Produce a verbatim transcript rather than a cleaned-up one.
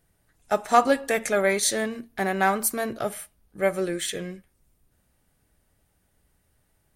A public declaration, an announcement of revolution.